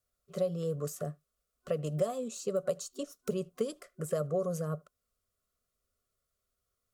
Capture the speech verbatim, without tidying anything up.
троллейбуса, пробегающего почти впритык к забору зоопарка.